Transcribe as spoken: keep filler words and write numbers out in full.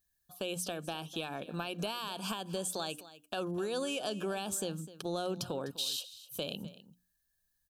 faced our backyard. My dad had this like a really aggressive blowtorch thing.